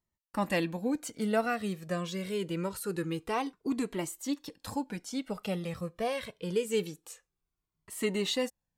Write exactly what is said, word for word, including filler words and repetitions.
Quand elles broutent, il leur arrive d'ingérer des morceaux de métal ou de plastique trop petits pour qu'elles les repèrent et les évitent. Ces déchets